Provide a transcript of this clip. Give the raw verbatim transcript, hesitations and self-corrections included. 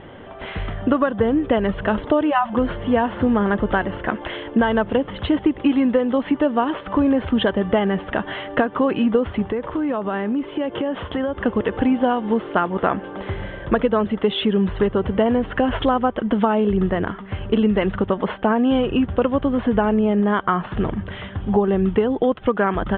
Добар ден, денеска, втори август, јас сум Ана Котареска. Најнапред, честит Илинден до сите вас кои не слушате денеска, како и до сите кои оваа емисија ќе следат како реприза во сабота. Македонците ширум светот денеска слават два Илиндена. Илинденското востание и првото заседание на АСНО. Голем дел од програмата